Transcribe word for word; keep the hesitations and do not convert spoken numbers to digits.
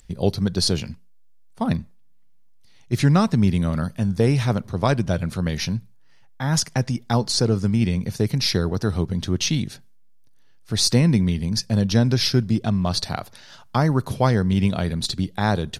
the ultimate decision. Fine. If you're not the meeting owner and they haven't provided that information, ask at the outset of the meeting if they can share what they're hoping to achieve. For standing meetings, an agenda should be a must-have. I require meeting items to be added to